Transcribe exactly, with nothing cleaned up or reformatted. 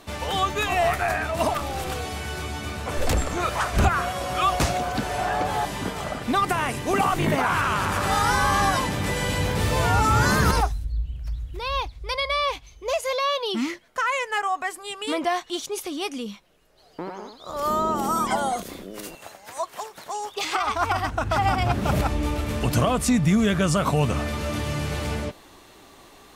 No dai, ulovime! Ne, ne, ne, ne, ne zelenih! Hm? Kaj je narobe z njimi? Menda jih niste jedli. Otroci divjega zahoda.